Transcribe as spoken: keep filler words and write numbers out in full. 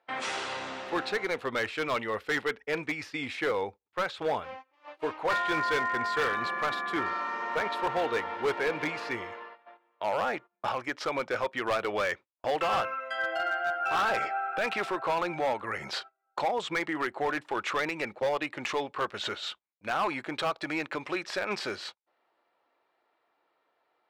For ticket information on your favorite N B C show, press one. For questions and concerns, press two. Thanks for holding with N B C. All right, I'll get someone to help you right away. Hold on. Hi, thank you for calling Walgreens. Calls may be recorded for training and quality control purposes. Now you can talk to me in complete sentences.